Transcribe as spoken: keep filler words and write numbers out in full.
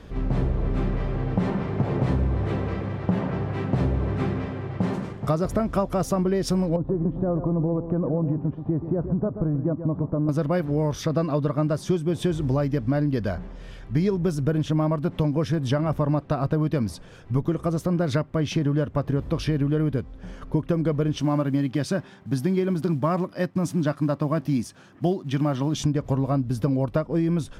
Қазақстан Халқы Ассамблеясының он сегізінші сәуір күні болып өткен он жетінші сессиясында президент Нұрсұлтан Назарбаев орысшадан аударғанда сөзбе-сөз былай деп мәлімдеді. Биыл біз бірінші мамырды тұңғыш рет жаңа форматта атап өтеміз. Бүкіл Қазақстанда жаппай шерулер, патриоттық шерулер өтеді. Көктемгі бірінші мамыр мерекесі біздің еліміздің барлық этносын жақындатуға тиіс. Бұл жиырма жыл ішінде құрылған біздің ортақ ойымыз,